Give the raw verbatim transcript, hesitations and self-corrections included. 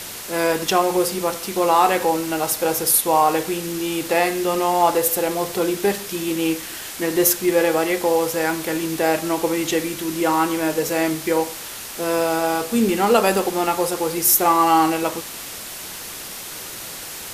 eh, diciamo così particolare con la sfera sessuale, quindi tendono ad essere molto libertini nel descrivere varie cose anche all'interno, come dicevi tu, di anime ad esempio, eh, quindi non la vedo come una cosa così strana nella cultura.